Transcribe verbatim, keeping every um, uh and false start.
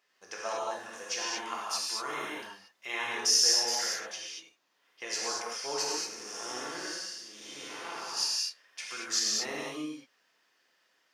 the development of the Johnny Potts brand, and its sales strategy. He has worked closely with owners to produce many